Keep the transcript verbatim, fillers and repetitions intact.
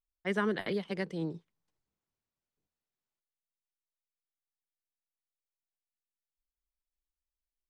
عايزة اعمل اي حاجة تاني.